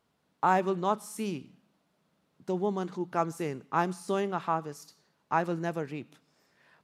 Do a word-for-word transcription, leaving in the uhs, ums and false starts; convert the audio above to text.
I will not see the woman who comes in, I'm sowing a harvest, I will never reap.